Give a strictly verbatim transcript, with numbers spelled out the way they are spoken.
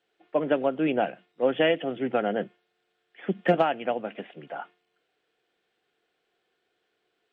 국방장관도 이날 러시아의 전술 변화는 후퇴가 아니라고 밝혔습니다.